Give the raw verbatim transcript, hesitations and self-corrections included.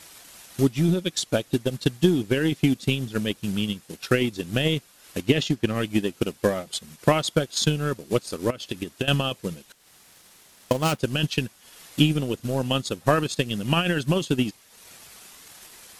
would you have expected them to do? Very few teams are making meaningful trades in May. I guess you can argue they could have brought up some prospects sooner, but what's the rush to get them up when the... Well, not to mention, even with more months of harvesting in the minors, most of these